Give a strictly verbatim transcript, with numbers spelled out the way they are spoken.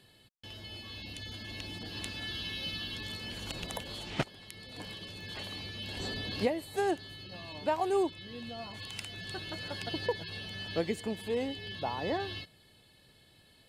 Il y a le feu vers nous. Bah, qu'est-ce qu'on fait? Bah rien.